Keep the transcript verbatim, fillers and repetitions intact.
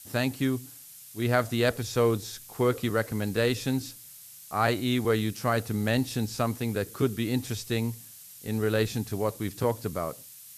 Thank you. We have the episode's quirky recommendations, that is where you try to mention something that could be interesting in relation to what we've talked about.